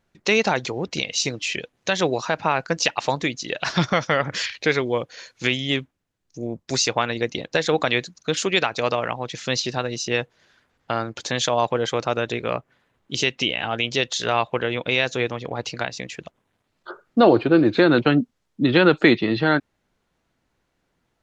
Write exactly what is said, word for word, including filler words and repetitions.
data 有点兴趣，但是我害怕跟甲方对接，这是我唯一不不喜欢的一个点。但是我感觉跟数据打交道，然后去分析它的一些嗯 potential 啊，或者说它的这个一些点啊、临界值啊，或者用 A I 做一些东西，我还挺感兴趣的。那我觉得你这样的专，你这样的背景，像